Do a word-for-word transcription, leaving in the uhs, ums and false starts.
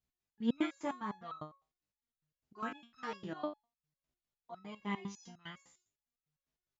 皆様のご理解をお願いします。